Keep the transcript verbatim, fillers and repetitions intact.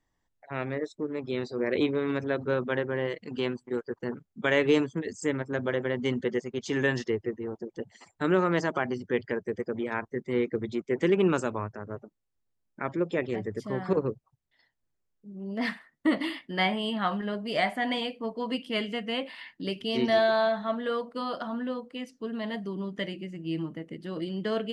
हाँ, मेरे स्कूल में गेम्स वगैरह इवन मतलब बड़े बड़े गेम्स भी होते थे। बड़े गेम्स में से मतलब बड़े बड़े दिन पे जैसे कि चिल्ड्रंस डे पे भी होते थे। हम लोग हमेशा पार्टिसिपेट करते थे, कभी हारते थे कभी जीतते थे, लेकिन मजा बहुत आता था। आप लोग क्या खेलते थे, अच्छा। खो खो? न- नहीं, हम लोग भी ऐसा नहीं है, खो खो भी खेलते थे। जी लेकिन जी जी। अ, हम लोग को हम लोग के स्कूल में ना दोनों तरीके से गेम होते थे। जो इंडोर